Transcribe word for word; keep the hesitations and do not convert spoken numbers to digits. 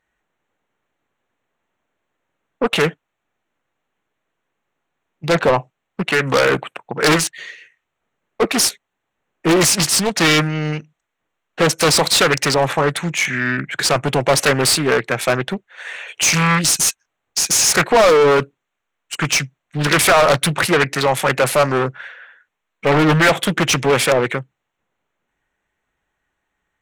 Ok, d'accord. Ok, bah écoute, pourquoi pas. Et, ok, c- et si- sinon, t'es, hum, t'as, t'as sorti avec tes enfants et tout, tu, parce que c'est un peu ton passe-time aussi avec ta femme et tout. Tu, c- c- ce serait quoi euh, ce que tu voudrais faire à tout prix avec tes enfants et ta femme, euh, genre le meilleur truc que tu pourrais faire avec eux?